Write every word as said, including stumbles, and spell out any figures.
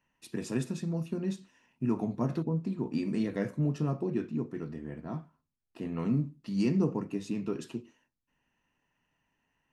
expresar estas emociones y lo comparto contigo. Y me y agradezco mucho el apoyo, tío, pero de verdad que no entiendo por qué siento. Es que